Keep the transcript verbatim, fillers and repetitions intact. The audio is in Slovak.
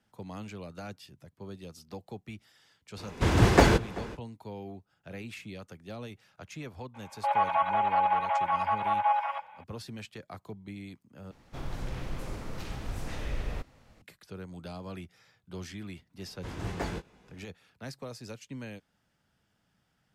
ako manžela dať, tak povediac, dokopy, čo sa týka doplnkov, rejší a tak ďalej. A či je vhodné cestovať k moru alebo radšej na hory. A prosím ešte, akoby ktorému dávali do žily desať dní. Takže najskôr asi začneme